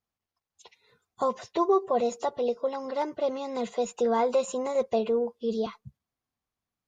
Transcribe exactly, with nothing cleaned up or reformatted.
Obtuvo por esta película un gran premio en el Festival de Cine de Perugia.